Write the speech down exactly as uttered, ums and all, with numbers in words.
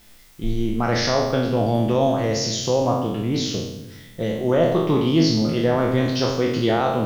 E Marechal Cândido Rondon é, se soma a tudo isso. É, o ecoturismo ele é um evento que já foi criado